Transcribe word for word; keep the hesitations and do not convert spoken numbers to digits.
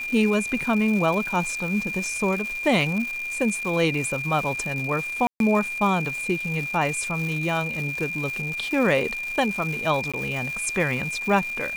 He was becoming well accustomed to this sort of thing, since the ladies of Muddleton were far more fond of seeking advice from the young and good-looking curate than from the elderly and experienced rector.